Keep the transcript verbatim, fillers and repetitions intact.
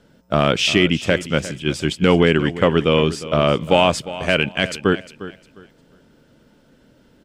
uh, shady text messages. There's no way to recover those. Uh, Voss had an expert